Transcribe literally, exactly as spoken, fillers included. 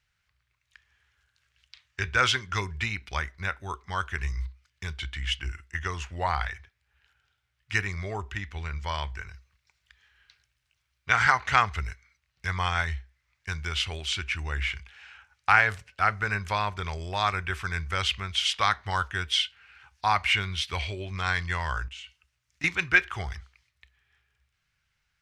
It doesn't go deep like network marketing entities do. It goes wide, getting more people involved in it. Now, how confident am I in this whole situation? I've I've been involved in a lot of different investments, stock markets, options, the whole nine yards, even Bitcoin.